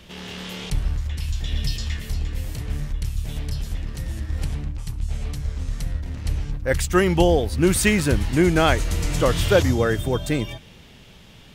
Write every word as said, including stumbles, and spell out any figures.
Extreme Bulls, new season, new night, starts February fourteenth.